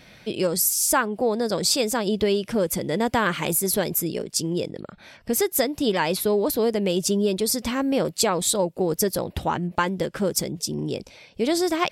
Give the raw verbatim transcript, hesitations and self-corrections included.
有上过那种线上一对一课程的，那当然还是算是有经验的嘛。可是整体来说，我所谓的没经验，就是他没有教授过这种团班的课程经验，也就是他